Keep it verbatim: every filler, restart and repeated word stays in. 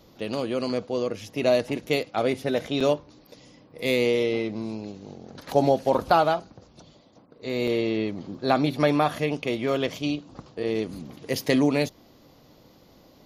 ¿no? Yo no me puedo resistir a decir que habéis elegido eh, como portada eh, la misma imagen que yo elegí eh, este lunes